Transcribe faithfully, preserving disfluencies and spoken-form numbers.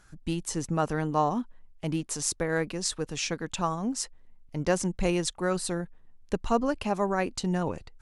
beats his mother-in-law and eats asparagus with a sugar tongs and doesn't pay his grocer, the public have a right to know it.